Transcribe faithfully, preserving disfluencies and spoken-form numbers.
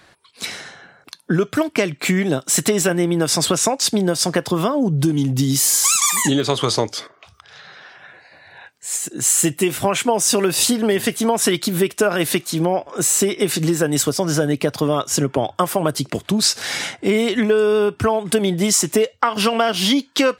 Le plan calcul, c'était les années mille neuf cent soixante, mille neuf cent quatre-vingts ou deux mille dix ? mille neuf cent soixante. C'était franchement sur le film, et effectivement, c'est l'équipe Vector, et effectivement, c'est les années soixante, les années quatre-vingts, c'est le plan informatique pour tous. Et le plan deux mille dix, c'était argent magique